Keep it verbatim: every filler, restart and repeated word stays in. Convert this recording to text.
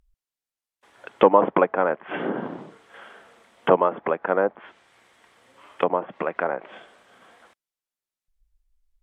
Tomas Plekanec. Tomas Plekanec. Tomas Plekanec.